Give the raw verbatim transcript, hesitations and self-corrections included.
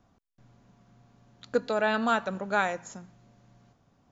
которая матом ругается